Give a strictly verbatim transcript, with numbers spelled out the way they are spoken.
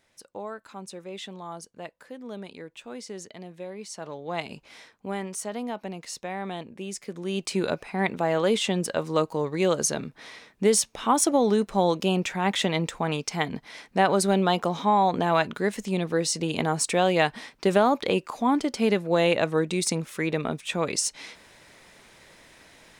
or conservation laws that could limit your choices in a very subtle way. When setting up an experiment, these could lead to apparent violations of local realism. This possible loophole gained traction in twenty ten. That was when Michael Hall, now at Griffith University in Australia, developed a quantitative way of reducing freedom of choice.